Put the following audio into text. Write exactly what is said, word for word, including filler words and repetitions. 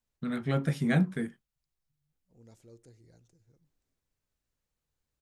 Una flauta gigante. Una flauta gigante.